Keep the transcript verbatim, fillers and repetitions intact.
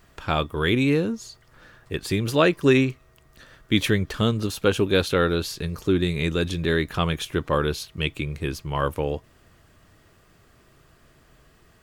how great he is? It seems likely. Featuring tons of special guest artists, including a legendary comic strip artist making his Marvel